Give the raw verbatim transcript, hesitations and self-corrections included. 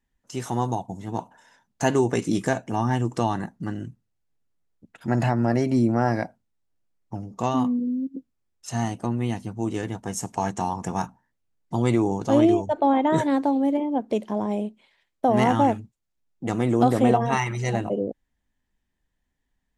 ที่เขามาบอกผมจะบอกถ้าดูไปอีกก็ร้องไห้ทุกตอนอ่ะมันมันทำมาได้ดีมากอ่ะผมก็อืมใช่ก็ไม่อยากจะพูดเยอะเดี๋ยวไปสปอยตองแต่ว่าต้องไปดูต้องเฮ้ยไปดู สปอยได้นะตองไม่ได้แบบติดอะไรแต่ ไม่เอาเดี๋ยวว่าแบบเดี๋ยวไม่ลุ้นเดี๋ยวโอเคได้ไม่ร้องไห้ไม่ใช่อะไรหรอกลองไปดู